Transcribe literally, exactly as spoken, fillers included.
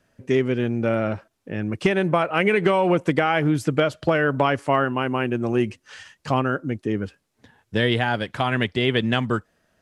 David and uh, and McKinnon, but I'm going to go with the guy who's the best player by far in my mind in the league, Connor McDavid. There you have it. Connor McDavid, number